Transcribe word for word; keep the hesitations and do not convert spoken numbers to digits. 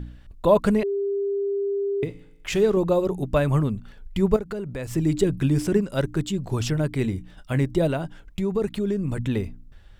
कॉखने क्षयरोगावर उपाय म्हणून tubercle बॅसिलीच्या glycerine अर्कची घोषणा केली आणि त्याला ट्यूबरक्युलिन म्हटले.